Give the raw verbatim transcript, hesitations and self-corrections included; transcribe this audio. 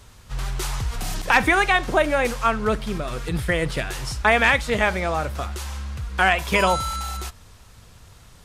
I feel like I'm playing on, on rookie mode in franchise. I am actually having a lot of fun. All right, Kittle.